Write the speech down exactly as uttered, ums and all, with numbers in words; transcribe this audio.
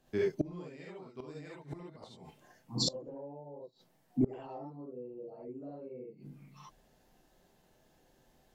Eh, uno de enero, el dos de enero, ¿qué fue lo que pasó? Nosotros viajábamos de la isla de